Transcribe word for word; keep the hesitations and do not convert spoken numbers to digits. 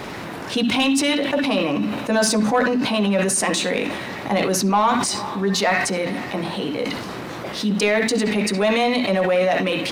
He painted a painting, the most important painting of the century, and it was mocked, rejected, and hated. He dared to depict women in a way that made